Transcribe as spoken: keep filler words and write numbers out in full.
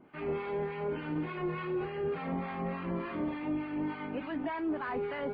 It was then that I first